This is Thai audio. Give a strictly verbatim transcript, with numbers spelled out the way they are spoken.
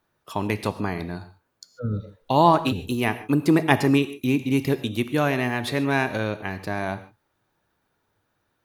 ของเด็กจบใหม่เนาะ เออ อ๋อ อีก อีกอย่าง มันจะ มันอาจจะมีอีก detail อีกยิบย่อยนะครับ เช่นว่า เอ่อ อาจจะ